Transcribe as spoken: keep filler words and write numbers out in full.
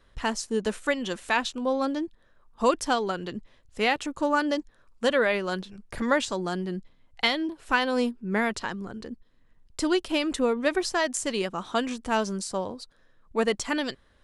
pass through the fringe of fashionable London, hotel London, theatrical London, literary London, commercial London, and, finally, maritime London, till we came to a riverside city of a hundred thousand souls, where the tenement